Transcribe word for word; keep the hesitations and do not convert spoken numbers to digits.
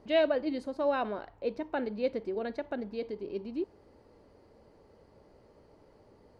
joyoɓal ɗiɗi so sowama e capanɗe jeetati wona capanɗe jeetati e ɗiɗi